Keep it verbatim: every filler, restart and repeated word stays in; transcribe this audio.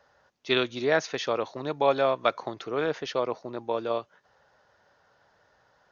جلوگیری از فشار خون بالا و کنترل فشار خون بالا